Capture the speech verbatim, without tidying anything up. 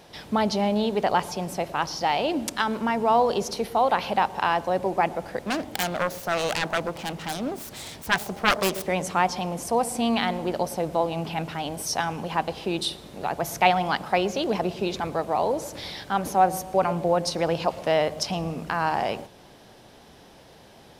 My journey with Atlassian so far today, um, my role is twofold. I head up uh, global grad recruitment and also our global campaigns. So I support the experienced hire team with sourcing and with also volume campaigns. Um, we have a huge, like we're scaling like crazy. We have a huge number of roles. Um, so I was brought on board to really help the team uh,